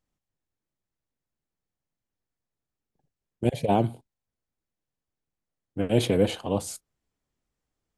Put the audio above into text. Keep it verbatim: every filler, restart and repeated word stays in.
ماشي يا عم. ماشي يا باشا، خلاص.